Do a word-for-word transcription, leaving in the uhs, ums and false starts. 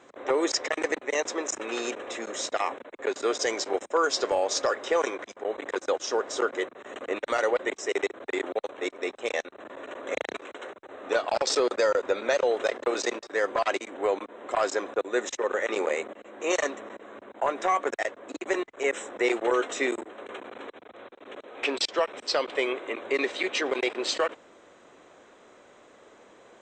those kind of advancements need to stop, because those things will first of all start killing people because they'll short circuit, and no matter what they say, they, they won't, they, they can. And the, also their, the metal that goes into their body will cause them to live shorter anyway. And on top of that, even if they were to construct something in, in the future, when they construct